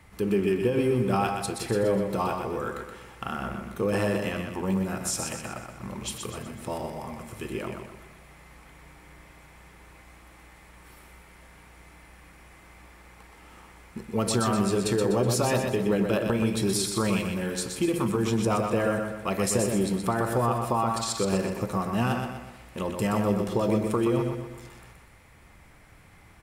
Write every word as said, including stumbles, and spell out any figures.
w w w dot zotero dot org. Um, go ahead and bring that site up. And we'll just go ahead and follow along with the video. Once you're on the Zotero website, the big red button brings you to the screen. There's a few different versions out there. Like I said, if you're using Firefox, just go ahead and click on that. It'll download the plugin for you.